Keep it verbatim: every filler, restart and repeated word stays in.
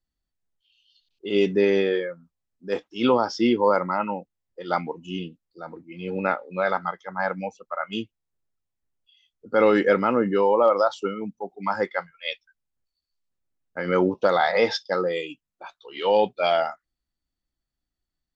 Eh, de, de estilos así, joder, hermano, el Lamborghini. El Lamborghini es una, una de las marcas más hermosas para mí. Pero, hermano, yo la verdad soy un poco más de camioneta. A mí me gusta la Escalade, las Toyota,